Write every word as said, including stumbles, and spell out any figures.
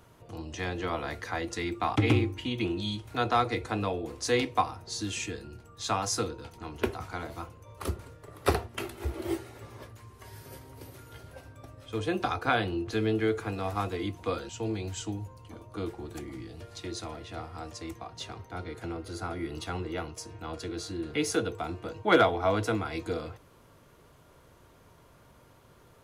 我们现在就要来开这一把 A P 零一。那大家可以看到，我这一把是选沙色的，那我们就打开来吧。首先打开，你这边就会看到它的一本说明书，有各国的语言，介绍一下它这一把枪。大家可以看到，这是它原枪的样子，然后这个是黑色的版本。未来我还会再买一个。